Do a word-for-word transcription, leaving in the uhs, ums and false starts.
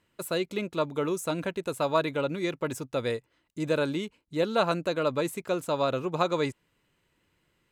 Cycling ಕ್ಲಬ್ಗಳು ಸಂಘಟಿತ ಸವಾರಿಗಳನ್ನು ಏರ್ಪಡಿಸುತ್ತವೆ, ಇದರಲ್ಲಿ ಎಲ್ಲ ಹಂತಗಳ ಬೈಸಿಕಲ್ ಸವಾರರು ಭಾಗವಹಿಸುತ್ತಾರೆ.